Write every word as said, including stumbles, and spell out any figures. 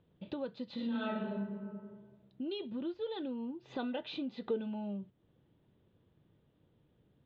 ఎత్తువచ్చుచున్నాడు. నీ బురుజులను సంరక్షించుకొనుము.